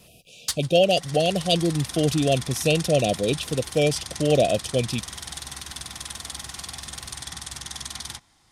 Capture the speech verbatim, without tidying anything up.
had gone up one hundred forty-one percent on average for the first quarter of twenty